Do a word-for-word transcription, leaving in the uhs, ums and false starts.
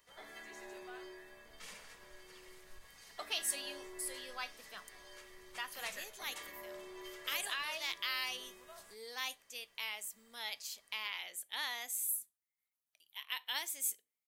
Okay, so you so you like the film. That's what I, I did like the film. I don't know I, that I liked it as much as Us. I, Us is